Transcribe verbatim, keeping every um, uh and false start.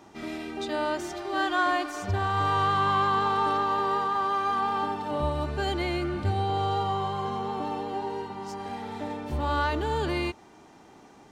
Just when I'd start opening doors, finally